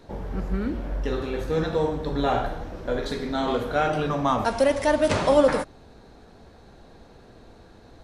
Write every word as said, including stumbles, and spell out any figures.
Mm-hmm. Και το τελευταίο είναι το, το black. Δηλαδή ξεκινάω λευκά, κλείνω μαύρο. Από το red carpet όλο το